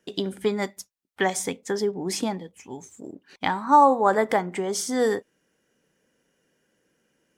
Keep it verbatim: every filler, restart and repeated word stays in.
infinite blessing， 这是无限的祝福。然后我的感觉是